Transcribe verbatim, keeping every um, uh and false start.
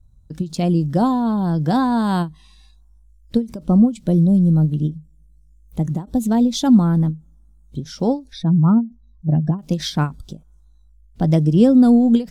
кричали «Га! Га!», только помочь больной не могли. Тогда позвали шамана. Пришел шаман в рогатой шапке. Подогрел на углях